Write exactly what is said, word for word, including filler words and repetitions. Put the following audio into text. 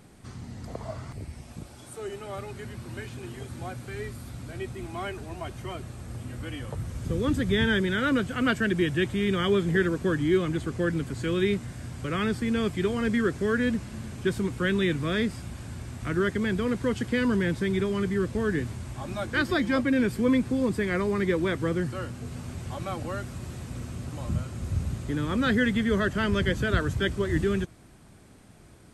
So you know I don't give you permission to use my face, anything mine, or my truck in your video. So once again, I mean, I'm not, I'm not trying to be a dick to you. You know, I wasn't here to record you. I'm just recording the facility. But honestly, you know, if you don't want to be recorded, just some friendly advice, I'd recommend don't approach a cameraman saying you don't want to be recorded. I'm not. That's like jumping in a swimming pool and saying I don't want to get wet, brother. Sir, I'm at work. Come on, man. You know, I'm not here to give you a hard time. Like I said, I respect what you're doing.